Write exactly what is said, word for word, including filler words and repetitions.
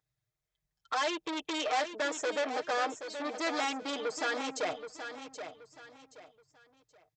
I T T F का सदर मकाम Switzerland की लुसाने च है।